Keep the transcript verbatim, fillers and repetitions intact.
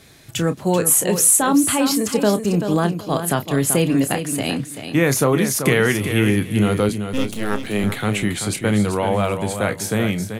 To reports of some patients developing blood clots after receiving the vaccine. Yeah, so it is scary to hear, you know, those big European countries suspending the rollout of this vaccine.